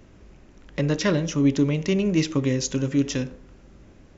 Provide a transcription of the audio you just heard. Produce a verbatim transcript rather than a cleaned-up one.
And the challenge will be to maintaining this progress to the future.